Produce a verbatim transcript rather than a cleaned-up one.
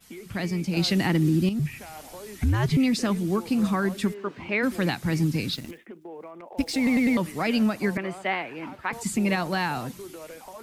presentation at a meeting. Imagine yourself working hard to prepare for that presentation. Picture yourself writing what you're going to say and practicing it out loud.